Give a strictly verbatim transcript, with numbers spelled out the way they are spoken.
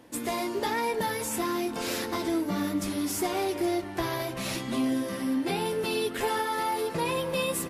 Stand by my side, I don't want to say goodbye. You make me cry, make me